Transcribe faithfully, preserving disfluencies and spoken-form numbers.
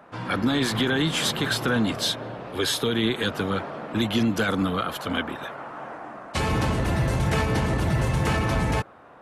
Одна из героических страниц в истории этого легендарного автомобиля.